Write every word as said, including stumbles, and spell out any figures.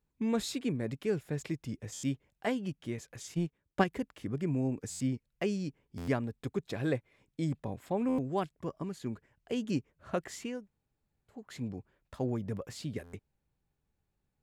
ꯃꯁꯤꯒꯤ medical facility ꯑꯁꯤ ꯑꯩꯒꯤ ꯀꯦꯁ ꯑꯁꯤ ꯄꯥꯏꯈꯠꯈꯤꯕꯒꯤ ꯃꯑꯣꯡ ꯑꯁꯤ ꯑꯩ ꯌꯥꯝꯅ ꯇꯨꯀꯠꯆꯍꯜꯂꯦ꯫ ꯏ-ꯄꯥꯎ ꯐꯥꯎꯅꯕ ꯋꯥꯠꯄ ꯑꯃꯁꯨꯡ ꯑꯩꯒꯤ ꯍꯛꯁꯦꯜ ꯊꯣꯛꯁꯤꯡꯕꯨ ꯊꯑꯣꯏꯗꯕ ꯑꯁꯤ ꯌꯥꯗꯦ꯫